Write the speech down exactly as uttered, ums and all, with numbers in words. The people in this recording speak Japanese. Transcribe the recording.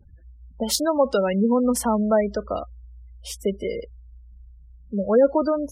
だしの素が日本のさんばいとかしてて、もう親子丼